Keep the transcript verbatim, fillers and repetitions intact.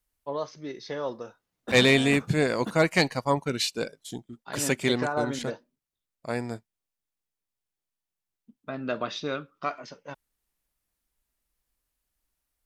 Orası bir şey oldu. L L P okurken kafam karıştı. Çünkü kısa Aynen kelime tekrara koymuşlar. bindi. Aynen. Ben de başlıyorum. Ka-